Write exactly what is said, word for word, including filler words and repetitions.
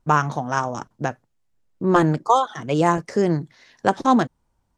บางของเราอ่ะแบบมันก็หาได้ยากขึ้นแล้วพอเหมือน